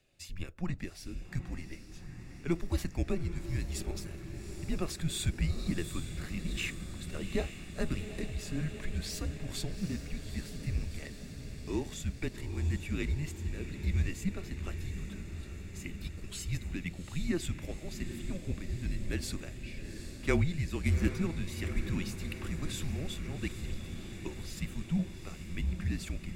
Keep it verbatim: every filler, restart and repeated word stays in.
aussi bien pour les personnes que pour les bêtes. Alors pourquoi cette campagne est devenue indispensable? Eh bien parce que ce pays et la faune très riche, le Costa Rica, abrite à lui seul plus de cinq pour cent de la biodiversité mondiale. Or, ce patrimoine naturel inestimable est menacé par cette pratique douteuse. Celle qui consiste, vous l'avez compris, à se prendre en selfie en compagnie d'un animal sauvage. Car oui, les organisateurs de circuits touristiques prévoient souvent ce genre d'activité. Or, ces photos, par les manipulations qu'elles